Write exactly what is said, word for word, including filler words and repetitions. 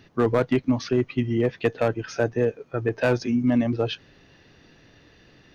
ربات یک نسخه پی دی اف که تاریخ زده و به طرز ایمن امضا شده